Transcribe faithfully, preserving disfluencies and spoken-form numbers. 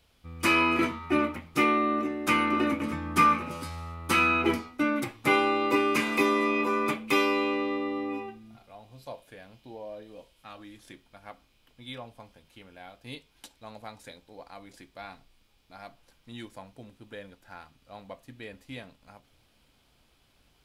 ลองทดสอบเสียงตัว Reverb อาร์ วี สิบ นะครับเมื่อกี้ลองฟังเสียงคีย์ไปแล้วทีนี้ลองฟังเสียงตัว อาร์ วี สิบ บ้างนะครับมีอยู่สองปุ่มคือเบนกับไทม์ลองปรับที่เบนเที่ยงนะครับ